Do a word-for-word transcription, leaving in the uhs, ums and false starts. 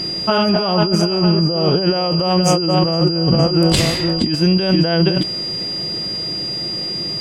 Sen kapısında öyle adam sızladı, yüzünden derdi.